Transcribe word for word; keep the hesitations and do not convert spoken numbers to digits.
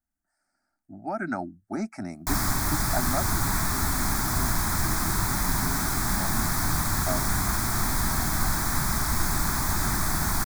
What an awakening. This, this, I love this. Of